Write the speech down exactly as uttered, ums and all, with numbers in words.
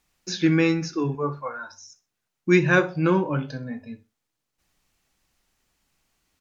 remains over for us. We have no alternative.